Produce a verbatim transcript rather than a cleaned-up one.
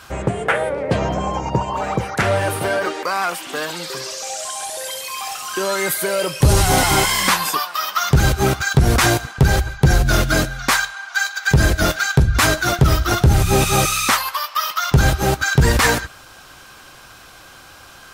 Do you feel the buzz?